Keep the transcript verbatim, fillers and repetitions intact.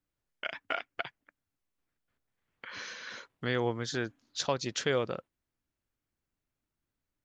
没有，我们是超级 chill 的。